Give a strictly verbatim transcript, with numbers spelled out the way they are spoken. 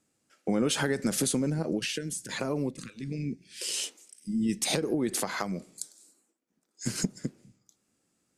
وملوش حاجة يتنفسوا منها، والشمس تحرقهم وتخليهم يتحرقوا ويتفحموا.